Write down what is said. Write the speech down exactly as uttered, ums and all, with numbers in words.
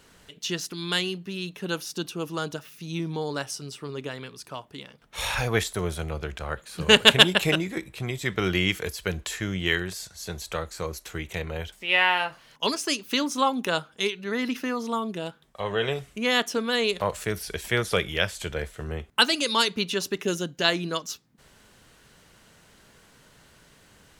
It just maybe could have stood to have learned a few more lessons from the game it was copying. I wish there was another Dark Souls. Can you can you can you two believe it's been two years since Dark Souls three came out? Yeah. Honestly, it feels longer. It really feels longer. Oh, really? Yeah, to me. Oh, it feels it feels like yesterday for me. I think it might be just because a day not